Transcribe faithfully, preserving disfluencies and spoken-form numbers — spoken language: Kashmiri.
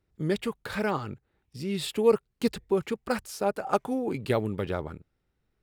مےٚ چھ کھران ز یہ سٹور کتھ پٲٹھۍ چھ پرٛیتھ ساتہٕ اکُے گیون بجاوان۔